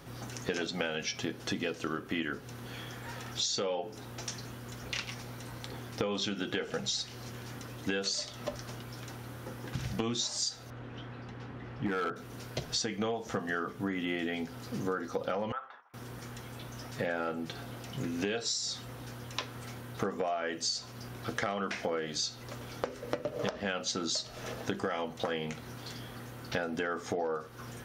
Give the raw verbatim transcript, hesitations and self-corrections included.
it has managed to, to get the repeater. So those are the difference. This boosts your signal from your radiating vertical element, and this provides a counterpoise, enhances the ground plane, and therefore